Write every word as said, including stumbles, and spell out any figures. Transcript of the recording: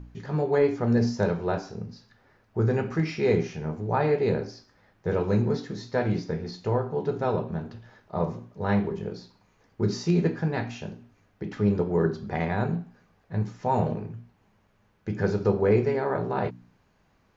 You come away from this set of lessons with an appreciation of why it is that a linguist who studies the historical development of languages would see the connection between the words ban and phone because of the way they are alike